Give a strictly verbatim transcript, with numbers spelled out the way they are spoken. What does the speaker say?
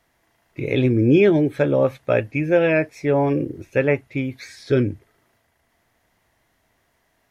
Die Eliminierung verläuft bei dieser Reaktion selektiv syn.